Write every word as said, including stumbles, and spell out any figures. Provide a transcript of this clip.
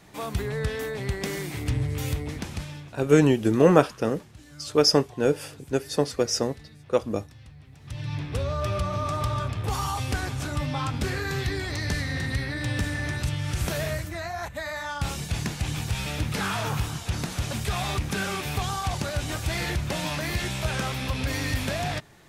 Avenue de Montmartin, soixante-neuf, neuf cent soixante Corba.